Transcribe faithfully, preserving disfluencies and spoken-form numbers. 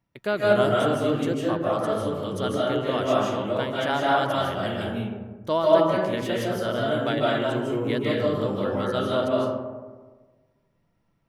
एका घरांत जो दिलशद पापडाचो धंदो चालू केल्लो आशिल्लो कांय चार पांच म्हयन्यांनी, तो आतां कितल्याशाच हजारांनी बायलांक जोडून येदो धंदो व्हडलो जाल्लो आसा.